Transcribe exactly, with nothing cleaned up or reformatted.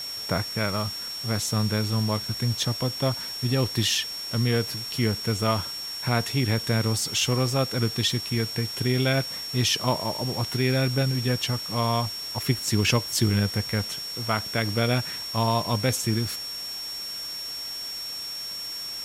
el a Wes Anderson marketing csapata. Ugye ott is, amiatt kijött ez a hát hírheten rossz sorozat, előtt is kijött egy trélert, és a, a, a trélerben ugye csak a, a fikciós akciójeleneteket vágták bele, a, a beszélő